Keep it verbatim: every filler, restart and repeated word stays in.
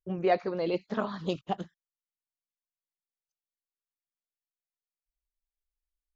un via che un'elettronica.